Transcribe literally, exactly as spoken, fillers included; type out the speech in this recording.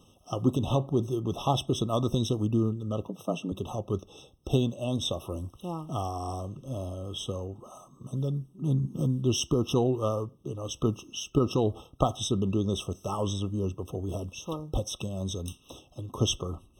Uh, we can help with with hospice and other things that we do in the medical profession. We can help with pain and suffering. Yeah. Uh, uh, so, um, and then and, and there's spiritual, uh, you know, spiritual spiritual practices have been doing this for thousands of years before we had sure. P E T scans and and CRISPR.